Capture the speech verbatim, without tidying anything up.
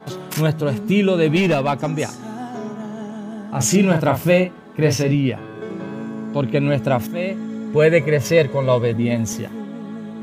nuestro estilo de vida va a cambiar. Así nuestra fe crecería, porque nuestra fe puede crecer con la obediencia.